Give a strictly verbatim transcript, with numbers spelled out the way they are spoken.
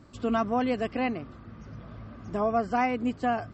Што на волја да крене, да ова заедница